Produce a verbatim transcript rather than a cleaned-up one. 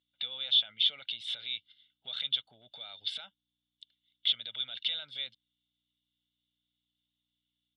תיאוריה שהמשעול הקיסרי הוא אכן ג'קורוקו הארוסה. כשמדברים על קלנבד,